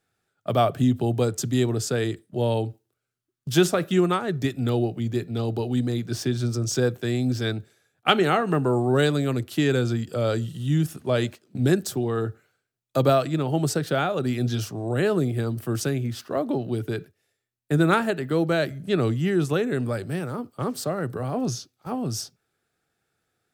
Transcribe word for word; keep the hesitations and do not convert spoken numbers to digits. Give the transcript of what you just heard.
about people, but to be able to say, well, just like you and I didn't know what we didn't know, but we made decisions and said things. And I mean, I remember railing on a kid as a uh, youth like mentor about, you know, homosexuality and just railing him for saying he struggled with it. And then I had to go back, you know, years later and be like, man, I'm I'm sorry, bro. I was I was